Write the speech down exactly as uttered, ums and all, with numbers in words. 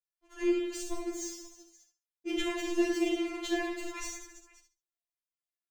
In response, the United States returned to us.